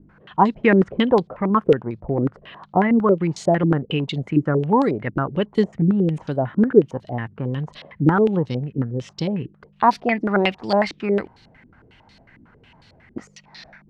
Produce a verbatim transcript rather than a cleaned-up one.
I P R's Kendall Crawford reports Iowa resettlement agencies are worried about what this means for the hundreds of Afghans now living in the state. Afghans arrived last year.